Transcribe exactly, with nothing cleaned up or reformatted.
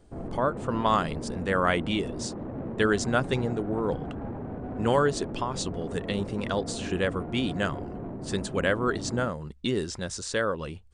Apart from minds and their ideas, there is nothing in the world, nor is it possible that anything else should ever be known, since whatever is known is necessarily